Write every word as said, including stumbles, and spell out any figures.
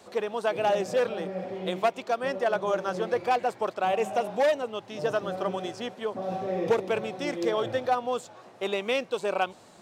Queremos agradecerle enfáticamente a la Gobernación de Caldas por traer estas buenas noticias a nuestro municipio, por permitir que hoy tengamos elementos, herramientas,